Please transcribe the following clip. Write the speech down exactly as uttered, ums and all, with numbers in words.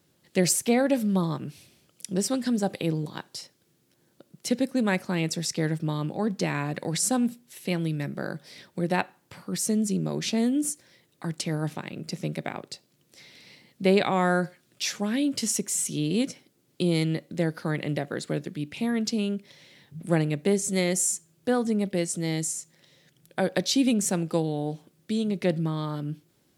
They're scared of mom. This one comes up a lot. Typically, my clients are scared of mom or dad or some family member where that person's emotions are terrifying to think about. They are trying to succeed in their current endeavors, whether it be parenting, running a business, building a business, achieving some goal, being a good mom,